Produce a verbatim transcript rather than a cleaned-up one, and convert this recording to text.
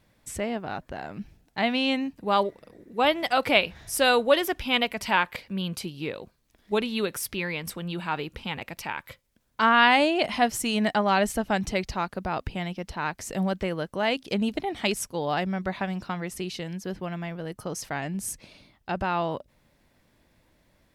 say about them? I mean, well, when okay, so what does a panic attack mean to you? What do you experience when you have a panic attack? I have seen a lot of stuff on TikTok about panic attacks and what they look like. And even in high school, I remember having conversations with one of my really close friends about